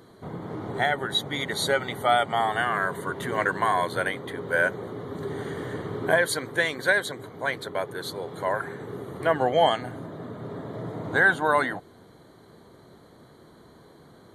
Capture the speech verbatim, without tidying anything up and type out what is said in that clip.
Average speed of seventy-five mile an hour for two hundred miles. That ain't too bad. I have some things, I have some complaints about this little car. Number one, there's where all your